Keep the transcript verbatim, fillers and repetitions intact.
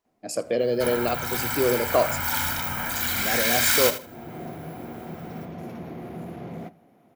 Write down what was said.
a sapere vedere il lato positivo delle cose. Magari adesso